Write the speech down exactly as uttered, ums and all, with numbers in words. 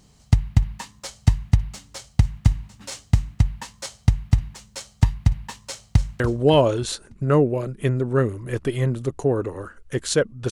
There was no one in the room at the end of the corridor except the